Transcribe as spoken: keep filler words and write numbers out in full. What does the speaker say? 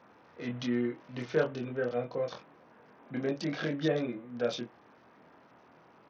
et de, de faire de nouvelles rencontres, de m'intégrer bien dans ce